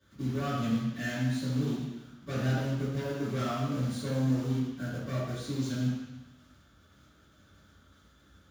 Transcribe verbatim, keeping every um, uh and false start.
Ibrahim and Samud, but having prepared the ground and sown the wheat at the proper season,